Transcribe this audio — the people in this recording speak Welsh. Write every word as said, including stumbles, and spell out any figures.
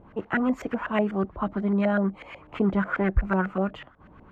Ni angen sicrhau fod popeth yn iawn cyn dechrau'r cyfarfod.